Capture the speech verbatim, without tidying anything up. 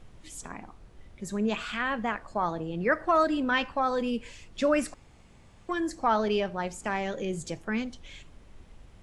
style. Because when you have that quality, and your quality, my quality, Joy's, one's quality of lifestyle is different.